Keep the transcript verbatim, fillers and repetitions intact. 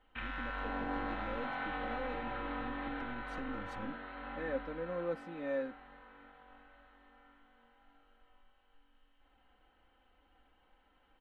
É, eu também não, assim, é...